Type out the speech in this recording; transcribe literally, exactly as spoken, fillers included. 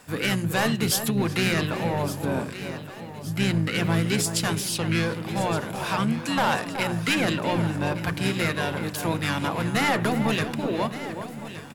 En väldigt stor del av din evangelisttjänst som ju har handlat en del om partiledarutfrågningarna, och när de håller på